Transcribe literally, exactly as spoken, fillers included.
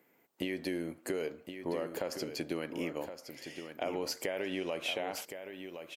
You do good, you who do are accustomed good, to doing evil. To doing I will evil. scatter you like chaff